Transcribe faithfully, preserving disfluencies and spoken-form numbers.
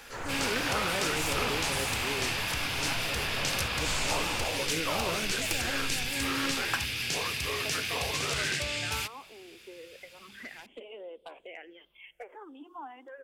Eso mismo es